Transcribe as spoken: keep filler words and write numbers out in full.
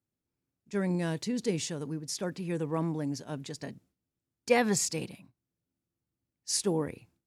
during uh, Tuesday's show that we would start to hear the rumblings of just a devastating story